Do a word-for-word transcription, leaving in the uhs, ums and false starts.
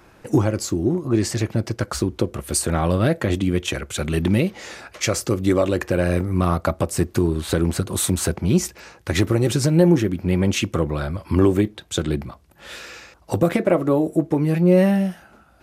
U herců, když si řeknete, tak jsou to profesionálové, každý večer před lidmi, často v divadle, které má kapacitu sedm set osm set míst, takže pro ně přece nemůže být nejmenší problém mluvit před lidma. Opak je pravdou u poměrně